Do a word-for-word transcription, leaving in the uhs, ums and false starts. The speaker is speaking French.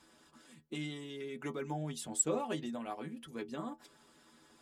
Et globalement, il s'en sort, il est dans la rue, tout va bien.